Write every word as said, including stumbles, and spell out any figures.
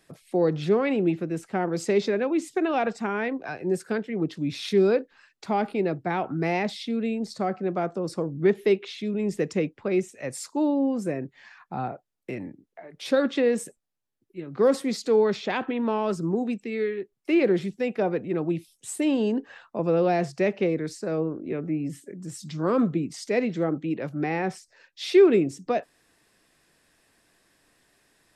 for joining me for this conversation. I know we spend a lot of time uh, in this country, which we should, talking about mass shootings, talking about those horrific shootings that take place at schools and uh, in uh, churches, you know, grocery stores, shopping malls, movie theater, theaters. You think of it, you know, we've seen over the last decade or so, you know, these this drumbeat, steady drumbeat of mass shootings. But